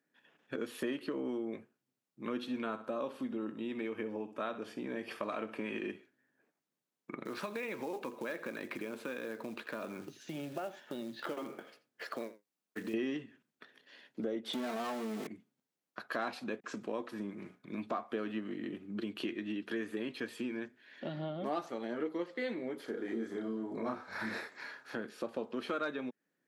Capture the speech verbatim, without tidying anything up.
Eu sei que eu, noite de Natal, fui dormir meio revoltado, assim, né? Que falaram que eu só ganhei roupa, cueca, né? Criança é complicado, né? Sim, bastante. Quando acordei, daí tinha lá um, a caixa da Xbox em um papel de brinquedo, de presente, assim, né? Uhum. Nossa, eu lembro que eu fiquei muito feliz. Eu... Só faltou chorar de emoção.